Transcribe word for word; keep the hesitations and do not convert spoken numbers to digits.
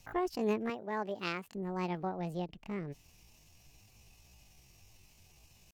A question that might well be asked in the light of what was yet to come.